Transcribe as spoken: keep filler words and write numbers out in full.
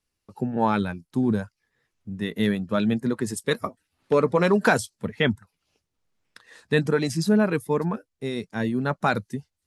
como a la altura de eventualmente lo que se esperaba. Por poner un caso, por ejemplo, dentro del inciso de la reforma eh, hay una parte